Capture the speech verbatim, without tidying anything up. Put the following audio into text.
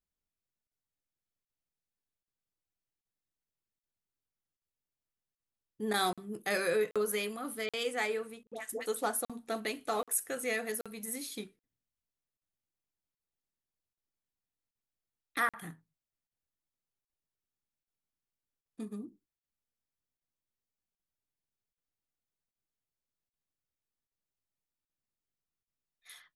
Não, eu, eu usei uma vez, aí eu vi que as pessoas lá são também tóxicas e aí eu resolvi desistir. Ah, tá. Uhum.